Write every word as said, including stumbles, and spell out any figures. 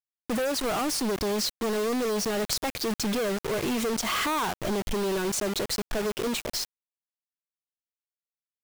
Those were also the days when a woman was not expected to give or even to have an opinion on subjects of public interest.